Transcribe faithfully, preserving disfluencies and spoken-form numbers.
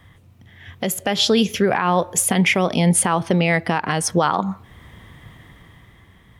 especially throughout Central and South America as well.